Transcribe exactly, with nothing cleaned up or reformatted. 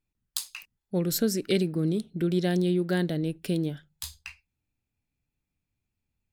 Olusozi Elgon luliraanye Uganda ne Kenya.